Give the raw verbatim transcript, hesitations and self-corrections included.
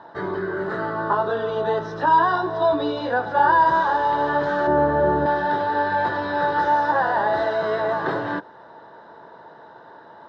I believe it's time for me to fly.